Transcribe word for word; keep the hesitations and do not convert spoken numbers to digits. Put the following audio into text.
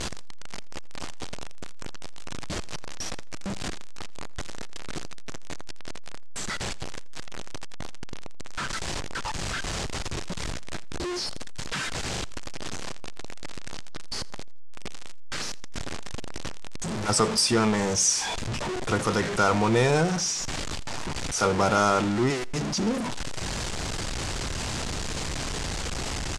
Las opciones: recolectar monedas, salvar a Luigi